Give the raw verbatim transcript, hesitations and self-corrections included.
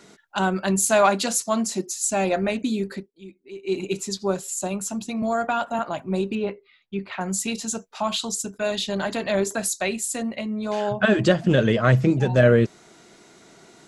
Um, and so I just wanted to say, and maybe you could, you, it, it is worth saying something more about that. Like maybe it, you can see it as a partial subversion. I don't know. Is there space in, in your... Oh, definitely. I think yeah. that there is